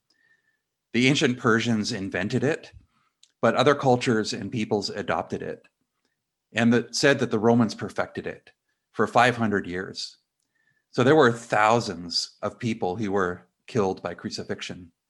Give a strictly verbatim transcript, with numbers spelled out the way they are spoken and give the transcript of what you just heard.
The ancient Persians invented it, but other cultures and peoples adopted it, and that said that the Romans perfected it for five hundred years. So there were thousands of people who were killed by crucifixion